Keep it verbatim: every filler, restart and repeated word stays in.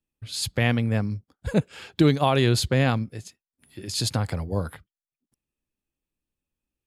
spamming them, doing audio spam, it's, it's just not going to work.